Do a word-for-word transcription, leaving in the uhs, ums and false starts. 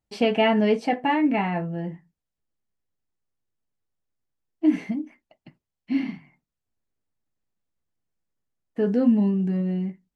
Chegar à noite apagava. Todo mundo, né?